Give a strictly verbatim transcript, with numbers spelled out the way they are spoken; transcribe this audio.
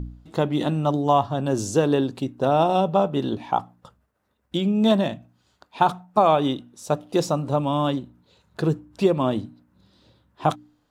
ബിഅന്നല്ലാഹ നസ്സലൽ കിതാബ bill ഹഖ്. ഇങ്ങനെ ഹക്കായി, സത്യസന്ധമായി, കൃത്യമായി